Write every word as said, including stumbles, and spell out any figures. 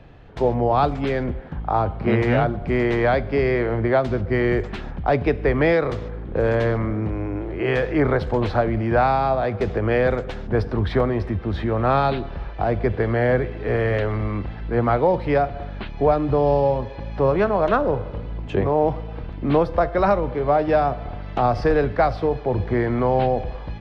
como alguien a que, uh-huh. al que hay que, digamos, del que hay que temer eh, irresponsabilidad, hay que temer destrucción institucional, hay que temer eh, demagogia, cuando todavía no ha ganado. Sí. No, no está claro que vaya a hacer el caso porque no